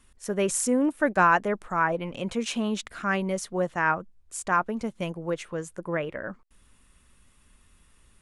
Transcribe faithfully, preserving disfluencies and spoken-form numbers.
So they soon forgot their pride and interchanged kindness without stopping to think which was the greater.